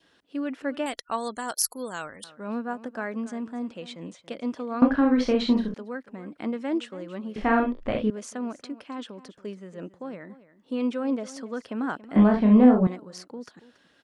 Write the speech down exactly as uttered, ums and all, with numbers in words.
He would forget all about school hours, roam about the gardens and plantations, get into long conversations with the workmen, and eventually, when he found that he was somewhat too casual to please his employer, he enjoined us to look him up and let him know when it was school time.